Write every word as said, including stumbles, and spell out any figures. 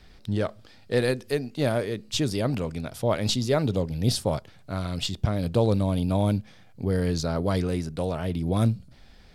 Yeah. It, it, it, you know, it, she was the underdog in that fight, and she's the underdog in this fight. Um, she's paying one dollar ninety-nine, whereas uh, Wei Li's one dollar eighty-one.